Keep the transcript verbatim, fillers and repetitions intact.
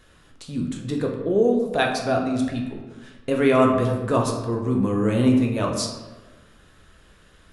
To you to dig up all the facts about these people, every odd bit of gossip or rumor or anything else.